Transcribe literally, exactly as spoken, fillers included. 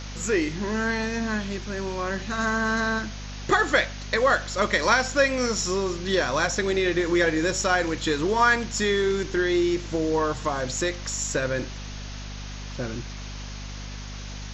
Let's see. Alright, you playing with water. Uh, perfect! It works. Okay, last thing, this is, yeah, last thing we need to do, we gotta do this side, which is one, two, three, four, five, six, seven, seven.